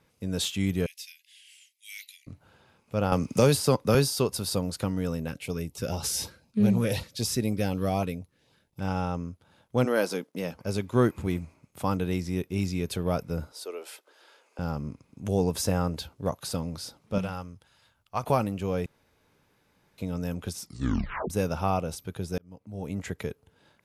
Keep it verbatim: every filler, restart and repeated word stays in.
in the studio to work on. But um, those so- those sorts of songs come really naturally to us mm. when we're just sitting down writing. Um, when we're as a yeah as a group, we find it easier easier to write the sort of um, wall of sound rock songs. But um, I quite enjoy working on them because they're the hardest because they're more intricate.